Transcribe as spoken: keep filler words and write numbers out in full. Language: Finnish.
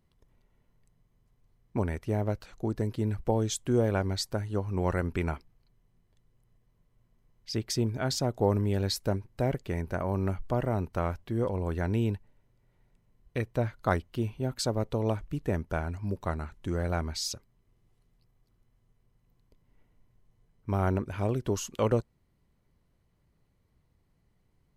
Monet jäävät kuitenkin pois työelämästä jo nuorempina. Siksi S A K:n mielestä tärkeintä on parantaa työoloja niin, että kaikki jaksavat olla pitempään mukana työelämässä. Maan hallitus odottaa